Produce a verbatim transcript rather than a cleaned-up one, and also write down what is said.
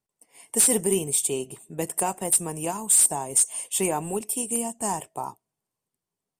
Tas ir brīnišķīgi, bet kāpēc man jāuzstājas šajā muļķīgajā tērpā?